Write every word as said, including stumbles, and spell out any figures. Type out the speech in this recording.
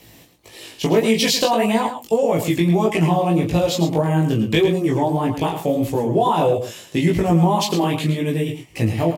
So whether you're just starting out or if you've been working hard on your personal brand and building your online platform for a while, the Youpreneur Mastermind community can help